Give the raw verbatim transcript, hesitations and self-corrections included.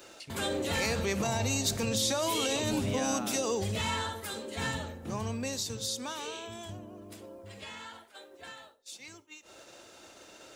Everybody's consoling poor Joe. Gonna miss her smile.